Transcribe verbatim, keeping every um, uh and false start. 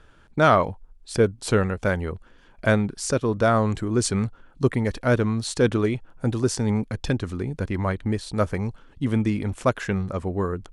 "Now," said Sir Nathaniel, and settled down to listen, looking at Adam steadily and listening attentively that he might miss nothing, even the inflection of a word.